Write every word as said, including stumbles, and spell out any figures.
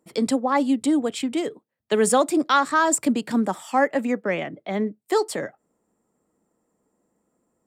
into why you do what you do. The resulting ahas can become the heart of your brand and filter